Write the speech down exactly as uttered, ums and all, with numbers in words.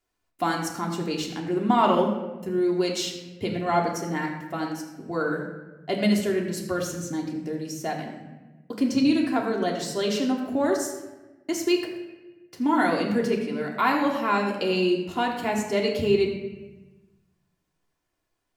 funds conservation under the model through which Pittman-Robertson Act funds were administered and dispersed since nineteen thirty-seven. We'll continue to cover legislation, of course. This week, tomorrow in particular, I will have a podcast dedicated